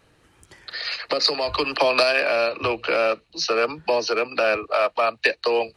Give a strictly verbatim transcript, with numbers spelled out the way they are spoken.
បាទសូមអរគុណផងដែរលោកសរឹមបងសរឹមដែលបានតាក់ទង